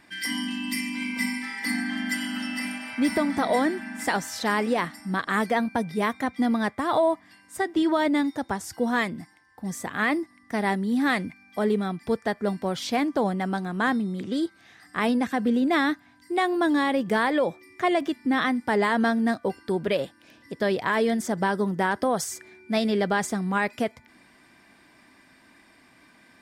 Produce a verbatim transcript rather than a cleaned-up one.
Nitong taon, sa Australia, maaga ang pagyakap ng mga tao sa diwa ng Kapaskuhan, kung saan karamihan o limampu't tatlong porsyento ng mga mamimili ay nakabili na ng mga regalo kalagitnaan pa lamang ng Oktubre. Ito ay ayon sa bagong datos na inilabas ang Market